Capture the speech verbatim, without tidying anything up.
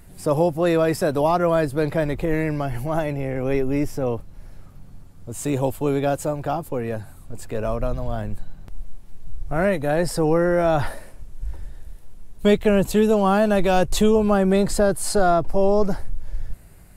So hopefully, like I said, the water line's been kind of carrying my line here lately, so let's see, hopefully we got something caught for you. Let's get out on the line. All right, guys, so we're uh, making it through the line. I got two of my mink sets uh, pulled.